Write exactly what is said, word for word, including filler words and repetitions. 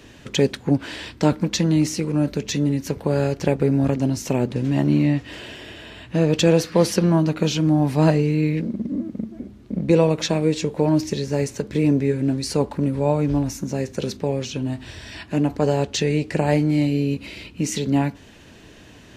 U početku takmičenja i sigurno je to činjenica koja treba i mora da nas raduje. Meni je večeras posebno, da kažemo, ovaj, bila olakšavajuća okolnost jer je zaista prijem bio na visokom nivou, imala sam zaista raspoložene napadače i krajnje i, i srednjake.